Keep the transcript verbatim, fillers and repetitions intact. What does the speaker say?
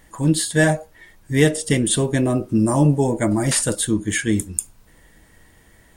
Kunstwerk wird dem sogenannten Naumburger Meister zugeschrieben.